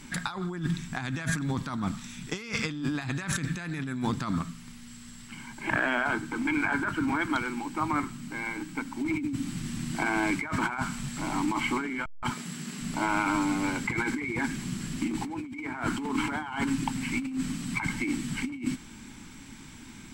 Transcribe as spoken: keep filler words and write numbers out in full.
أول أهداف المؤتمر. إيه الأهداف الثانية للمؤتمر؟ من الأهداف المهمة للمؤتمر تكوين جبهة مصرية كندية يكون ليها دور فاعل في حاجتين، في